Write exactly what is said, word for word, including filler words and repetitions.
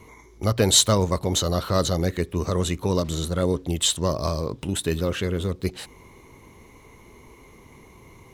na ten stav, v akom sa nachádzame, keď tu hrozí kolaps zdravotníctva a plus tie ďalšie rezorty.